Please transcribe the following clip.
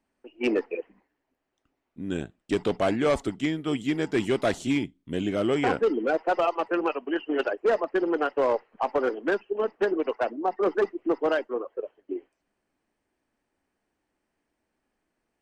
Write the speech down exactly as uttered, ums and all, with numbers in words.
Γίνεται. Ναι. Και το παλιό αυτοκίνητο γίνεται γιοταχή, με λίγα λόγια. Θέλουμε, άμα θέλουμε να το πουλήσουμε γιοταχή, άμα θέλουμε να το αποδεσμεύσουμε, ό,τι θέλουμε το κάνουμε. Απλώς δεν κυκλοφοράει πρώτα αυτό το αυτοκίνητο.